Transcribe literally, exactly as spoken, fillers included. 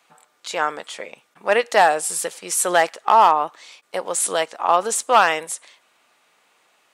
geometry. What it does is if you select all, it will select all the splines